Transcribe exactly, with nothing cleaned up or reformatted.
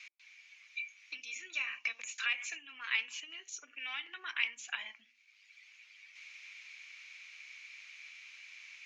In diesem Jahr gab es dreizehn Nummer eins Singles und neun Nummer eins Alben.